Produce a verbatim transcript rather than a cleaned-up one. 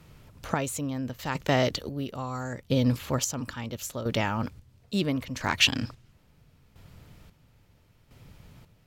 pricing in the fact that we are in for some kind of slowdown, even contraction.